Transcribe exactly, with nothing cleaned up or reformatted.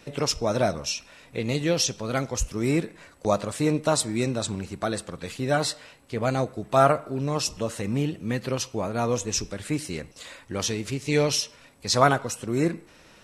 metros cuadrados. En ellos se podrán construir cuatrocientas viviendas municipales protegidas que van a ocupar unos doce mil metros cuadrados de superficie. Los edificios que se van a construir